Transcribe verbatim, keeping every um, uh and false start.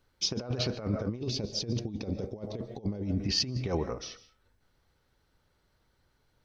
serà de setanta mil set-cents vuitanta-quatre coma vint-i-cinc euros.